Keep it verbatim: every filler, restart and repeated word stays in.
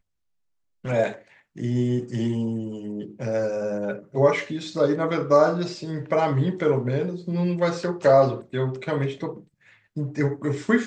É, e, e, é, eu acho que isso daí, na verdade, assim, para mim, pelo menos, não vai ser o caso, porque eu realmente tô, eu, eu fui